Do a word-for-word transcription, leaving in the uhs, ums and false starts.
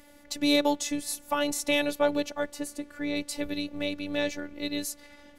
to be able to find standards by which artistic creativity may be measured. It is